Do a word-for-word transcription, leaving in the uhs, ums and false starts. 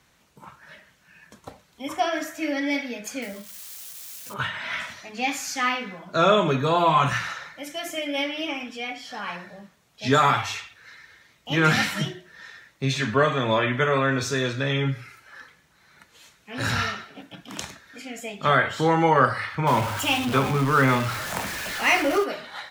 This goes to Olivia, too. And Jess Scheibel. Oh, my God. This goes to Olivia and Jess Scheibel. Jess Josh. And you know, Jesse. He's your brother-in-law. You better learn to say his name. I'm just gonna, just gonna say Josh. All right, four more. Come on. Ten Don't more. move around. I'm moving.